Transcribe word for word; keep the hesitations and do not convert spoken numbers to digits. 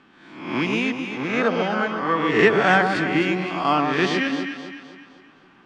We need, we need a moment where we get back to being on mission